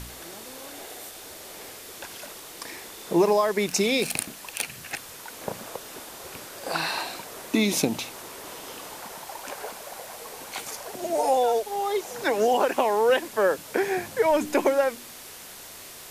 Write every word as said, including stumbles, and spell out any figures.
A little R B T. Decent. Whoa! What a ripper! He almost tore that